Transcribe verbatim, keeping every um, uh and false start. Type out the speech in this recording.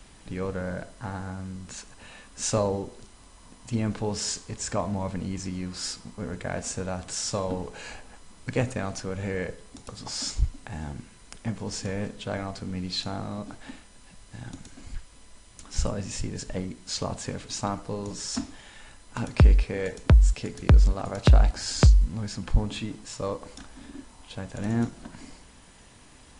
the other, and so the impulse, it's got more of an easy use with regards to that. So we get down to it here. I'll just um, impulse here, drag it onto a MIDI channel. Um, so as you see, there's eight slots here for samples. I have a kick here. This kick we use in a lot of our tracks, nice and punchy. So check that in.